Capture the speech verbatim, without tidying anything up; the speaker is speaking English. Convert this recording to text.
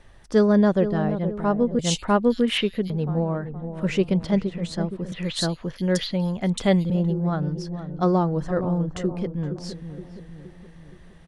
Still another died, and probably and probably she could any more, for she contented herself with herself with nursing and tending remaining ones, along with her own two kittens.